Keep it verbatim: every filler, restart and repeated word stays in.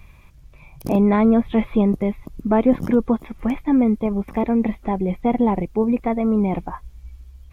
En años recientes, varios grupos supuestamente buscaron restablecer la República de Minerva.